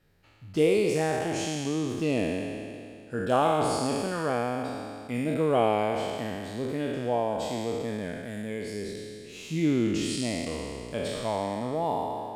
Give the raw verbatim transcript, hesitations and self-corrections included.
Days after she moved in, her dog was sniffing around in the garage and was looking at the wall. She looked in there, and there's this huge snake that's crawling on the wall.